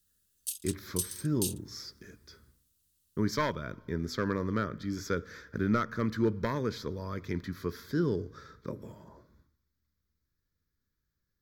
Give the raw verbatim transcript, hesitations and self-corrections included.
it fulfills it. And we saw that in the Sermon on the Mount. Jesus said, I did not come to abolish the law, I came to fulfill the law.